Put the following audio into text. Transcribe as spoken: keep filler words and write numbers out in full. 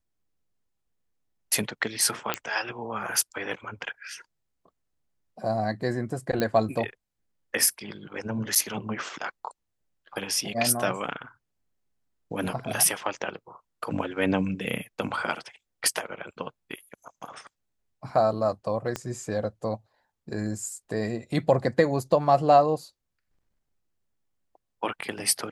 Siento que le hizo falta algo a Spider-Man tres. Ah, ¿qué sientes que le faltó? Eh, Es que el Venom lo hicieron muy flaco. Parecía que Bueno, es- estaba, bueno, le ajá. hacía falta algo, como el Venom de Tom Hardy, que está grandote y mamado. A la torre, sí es cierto. Este, ¿y por qué te gustó más lados? Porque la historia